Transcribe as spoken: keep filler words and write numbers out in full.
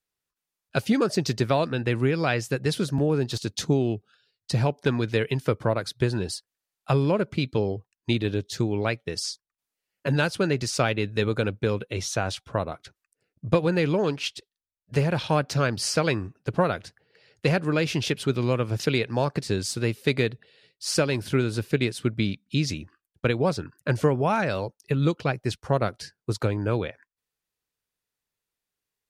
A few months into development, they realized that this was more than just a tool to help them with their info products business. A lot of people needed a tool like this. And that's when they decided they were going to build a SaaS product. But when they launched, they had a hard time selling the product. They had relationships with a lot of affiliate marketers, so they figured selling through those affiliates would be easy, but it wasn't. And for a while, it looked like this product was going nowhere.